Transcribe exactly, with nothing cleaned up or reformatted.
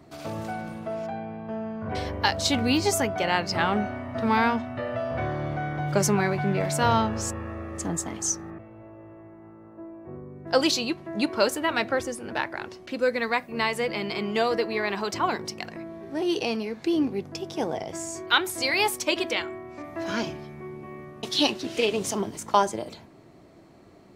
Uh, should we just like get out of town tomorrow? Go somewhere we can be ourselves? Sounds nice. Alicia, you, you posted that? My purse is in the background. People are gonna recognize it and, and know that we are in a hotel room together. Layton, you're being ridiculous. I'm serious, take it down. Fine. I can't keep dating someone this closeted.